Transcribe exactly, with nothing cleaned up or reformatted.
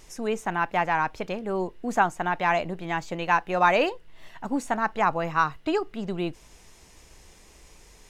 စုဝေးဆန္ဒပြကြတာဖြစ်တယ်လို့ဥဆောင်ဆန္ဒပြတဲ့အမှုပညာရှင်တွေကပြောပါတယ်အခုဆန္ဒပြပွဲဟာတရုတ်ပြည်သူတွေ